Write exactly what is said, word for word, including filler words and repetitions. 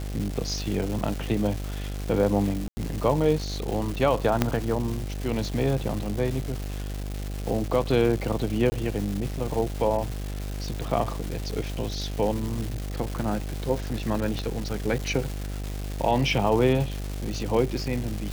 dass hier ein Klimaerwärmung im, im Gange ist. Und ja, die einen Regionen spüren es mehr, die anderen weniger. Und gerade, gerade wir hier in Mitteleuropa sind doch auch jetzt öfters von Trockenheit betroffen. Ich meine, wenn ich da unsere Gletscher anschaue, wie sie heute sind und wie